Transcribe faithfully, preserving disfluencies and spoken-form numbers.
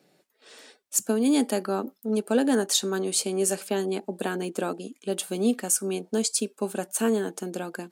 Spełnienie tego nie polega na trzymaniu się niezachwianie obranej drogi, lecz wynika z umiejętności powracania na tę drogę,